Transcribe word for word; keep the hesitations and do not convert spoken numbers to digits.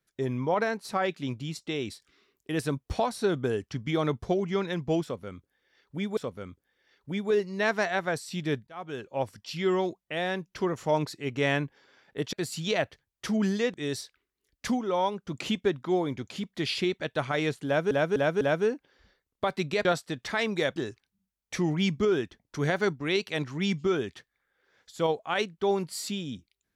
In modern cycling these days, it is impossible to be on a podium in both of them. We will, of them. We will never ever see the double of Giro and Tour de France again. It is yet too little, is too long to keep it going, to keep the shape at the highest level, level, level, level. But the gap, just the time gap to rebuild, to have a break and rebuild. So I don't see